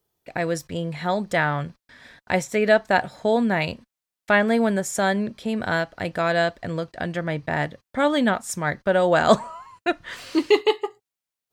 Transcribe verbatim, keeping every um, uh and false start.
I was being held down. I stayed up that whole night. Finally, when the sun came up, I got up and looked under my bed. Probably not smart, but oh well.